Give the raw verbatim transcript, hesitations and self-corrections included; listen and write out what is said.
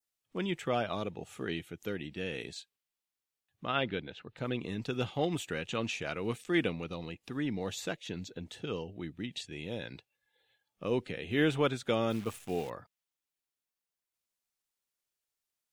when you try Audible free for thirty days. My goodness, we're coming into the home stretch on Shadow of Freedom with only three more sections until we reach the end. Okay, here's what has gone before.